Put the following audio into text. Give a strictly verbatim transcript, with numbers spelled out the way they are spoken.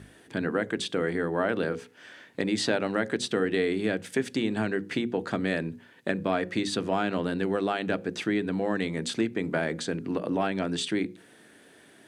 independent record store here where I live, and he said on Record Store Day he had fifteen hundred people come in and buy a piece of vinyl, and they were lined up at three in the morning in sleeping bags and l- lying on the street.